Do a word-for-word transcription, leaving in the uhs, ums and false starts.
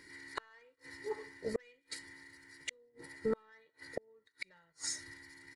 I went to my old class.